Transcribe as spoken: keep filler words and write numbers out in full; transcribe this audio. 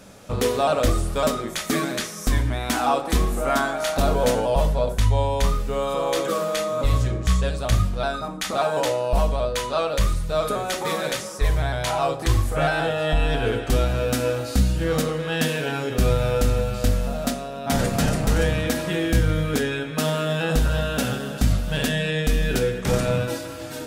A lot of stuff we feeling sick, man, out in France. I will off a full drug. Need you share some plans. I will off a lot of stuff we feeling sick, man, out in France. Made of glass, you're made of glass. I can break you in my hands. Made of glass.